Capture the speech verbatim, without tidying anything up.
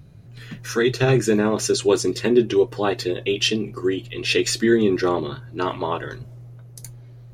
Freytag's analysis was intended to apply to ancient Greek and Shakespearean drama, not modern.